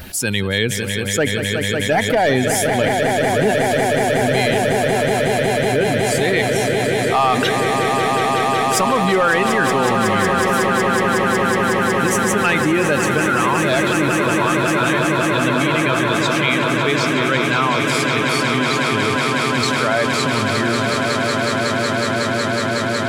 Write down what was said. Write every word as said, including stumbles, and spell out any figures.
Anyways, it's, it's like, like, like, like that guy is like, goodness sakes. Um, some of you are in your goals. This is an idea that's been around actually for a long time, and the meaning of it has changed. But basically, right now, it's, it's used to describe someone here.